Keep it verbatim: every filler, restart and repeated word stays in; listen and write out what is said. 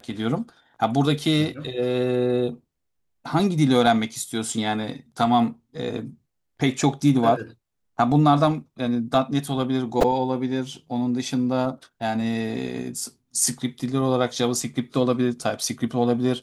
ediyorum. Ha, buradaki Hı hı. e, hangi dili öğrenmek istiyorsun yani? Tamam, e, pek çok dil var. Evet. Ha, bunlardan yani .nokta .NET olabilir, Go olabilir. Onun dışında yani s- script dilleri olarak JavaScript de olabilir, TypeScript olabilir.